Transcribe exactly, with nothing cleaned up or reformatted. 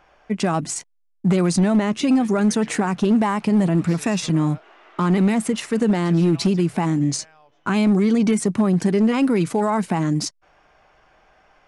jobs. There was no matching of runs or tracking back, and that unprofessional. On a message for the Man U T D fans. I am really disappointed and angry for our fans.